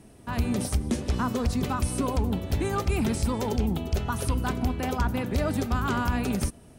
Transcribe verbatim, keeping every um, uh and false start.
A noite passou e o que restou passou da conta, ela bebeu demais.